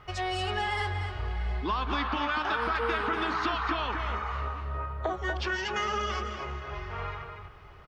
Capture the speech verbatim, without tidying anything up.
Lovely ball out the back there from the Soko.